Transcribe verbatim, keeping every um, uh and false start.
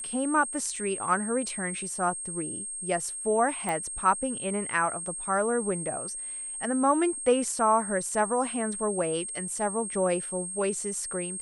came up the street. On her return, she saw three, yes, four heads popping in and out of the parlor windows. And the moment they saw her, several hands were waved and several joyful voices screamed,